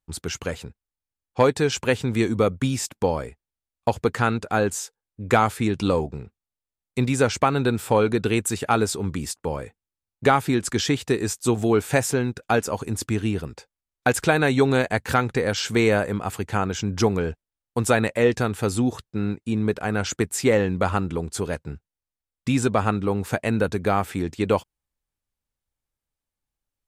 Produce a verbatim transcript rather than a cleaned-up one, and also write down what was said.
uns besprechen. Heute sprechen wir über Beast Boy, auch bekannt als Garfield Logan. In dieser spannenden Folge dreht sich alles um Beast Boy. Garfields Geschichte ist sowohl fesselnd als auch inspirierend. Als kleiner Junge erkrankte er schwer im afrikanischen Dschungel und seine Eltern versuchten, ihn mit einer speziellen Behandlung zu retten. Diese Behandlung veränderte Garfield jedoch